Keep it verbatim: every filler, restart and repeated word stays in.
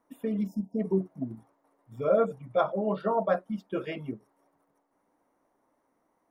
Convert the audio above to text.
Félicité Beaucourt, veuve du baron Jean-Baptiste Regnault.